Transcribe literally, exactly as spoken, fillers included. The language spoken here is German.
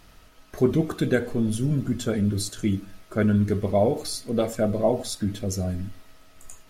Produkte der Konsumgüterindustrie können Gebrauchs- oder Verbrauchsgüter sein.